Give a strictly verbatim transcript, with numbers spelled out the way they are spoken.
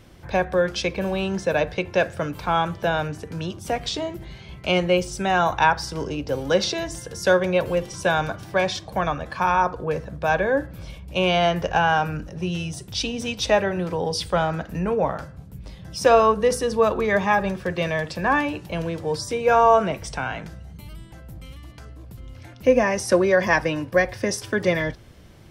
pepper chicken wings that I picked up from Tom Thumb's meat section, and they smell absolutely delicious. Serving it with some fresh corn on the cob with butter and um, these cheesy cheddar noodles from Knorr. So this is what we are having for dinner tonight, and we will see y'all next time. Hey guys, so we are having breakfast for dinner.